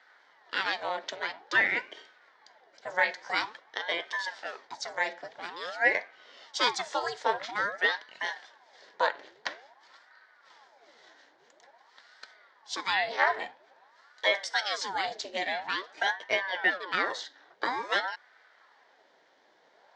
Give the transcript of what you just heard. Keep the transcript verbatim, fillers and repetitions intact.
and I go to my deck, right click, and it does a, it's a right click menu here. So it's a fully functional right click button. So there you have it. It's the easy way to get a right click and another mouse.